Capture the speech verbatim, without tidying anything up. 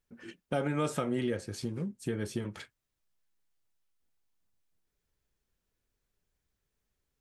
También más familias y así, ¿no? Sí, de siempre.